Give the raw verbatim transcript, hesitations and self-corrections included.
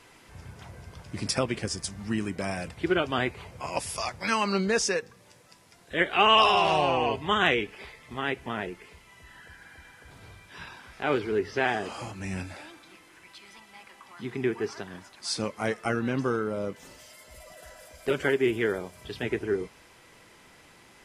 You can tell because it's really bad. Keep it up, Mike. Oh, fuck. No, I'm going to miss it. There, oh, oh, Mike. Mike, Mike. That was really sad. Oh, man. You can do it this time. So, I, I remember... Uh... Don't try to be a hero. Just make it through.